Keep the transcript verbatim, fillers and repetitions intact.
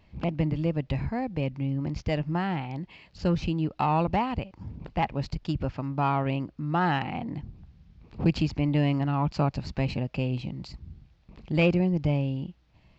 had been delivered to her bedroom instead of mine, so she knew all about it. That was to keep her from borrowing mine, which he's been doing on all sorts of special occasions. Later in the day,